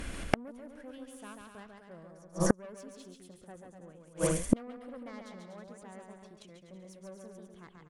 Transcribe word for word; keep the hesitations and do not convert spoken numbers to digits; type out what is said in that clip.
And with her pretty, soft black curls, rosy cheeks, and pleasant voice, no one could imagine a more desirable teacher than Miss Rosalie Patton.